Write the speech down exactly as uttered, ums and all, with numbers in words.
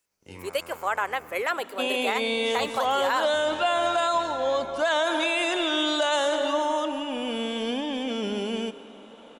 விதைக்க வாடான்னா வெள்ளாமைக்கு வந்திருக்க. டைம் பாத்தியா?